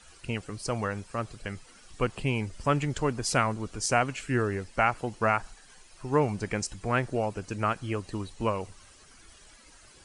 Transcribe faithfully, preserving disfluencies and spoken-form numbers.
came from somewhere in front of him, but Kane, plunging toward the sound with the savage fury of baffled wrath, roamed against a blank wall that did not yield to his blow.